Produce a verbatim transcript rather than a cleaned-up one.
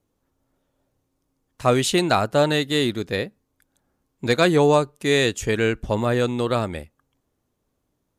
다윗이 나단에게 이르되 내가 여호와께 죄를 범하였노라 하매